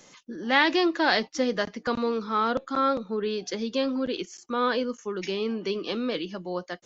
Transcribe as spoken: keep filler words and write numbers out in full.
ލައިގެންކާ އެއްޗެހި ދަތިކަމުން ހާރުކާން ހުރީ ޖެހިގެން ހުރި އިސްމާޢީލް ފުޅު ގެއިން ދިން އެންމެ ރިހަ ބޯތަކެއް